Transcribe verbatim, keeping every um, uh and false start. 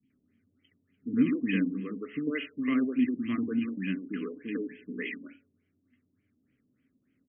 Newton was the first privately funded university of Pennsylvania.